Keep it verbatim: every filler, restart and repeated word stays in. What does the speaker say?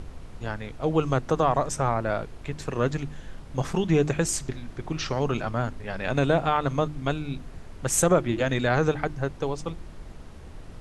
يعني أول ما تضع رأسها على كتف الرجل مفروض هي تحس بال- بكل شعور الأمان. يعني أنا لا أعلم ما ما ال- ما السبب يعني إلى هذا الحد حتى وصل.